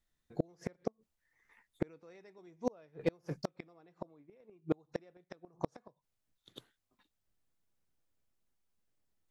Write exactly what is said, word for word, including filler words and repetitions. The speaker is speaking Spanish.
Cancún, ¿cierto? Pero todavía tengo mis dudas, es un sector que no manejo muy bien y me gustaría pedirte algunos consejos.